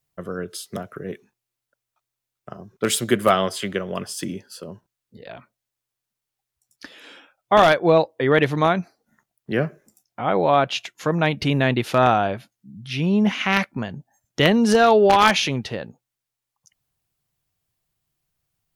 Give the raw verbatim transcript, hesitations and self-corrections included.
However, it's not great. Um, there's some good violence you're going to want to see. So yeah. All right. Well, are you ready for mine? Yeah. I watched from nineteen ninety-five, Gene Hackman, Denzel Washington.